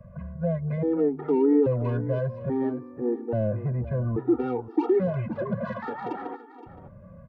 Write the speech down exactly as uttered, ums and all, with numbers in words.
That name in Korea where guys and uh, hit each other with belts.